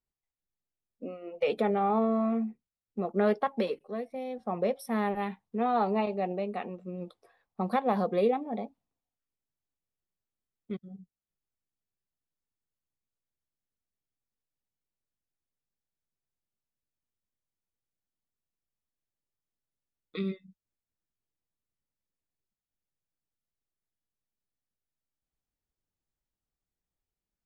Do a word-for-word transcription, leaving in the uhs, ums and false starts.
ừm, để cho nó một nơi tách biệt với cái phòng bếp xa ra, nó ở ngay gần bên cạnh phòng khách là hợp lý lắm rồi đấy. Ừ. Ừ.